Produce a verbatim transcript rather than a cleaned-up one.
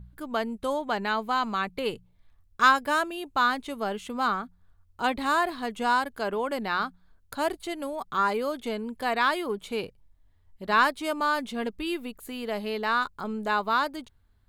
બનતો બનાવવા માટે, આગામી પાંચ વર્ષમાં, અઢાર હજાર કરોડના, ખર્ચનું આયોજન કરાયું છે. રાજ્યમાં ઝડપી વિકસી રહેલા અમદાવાદ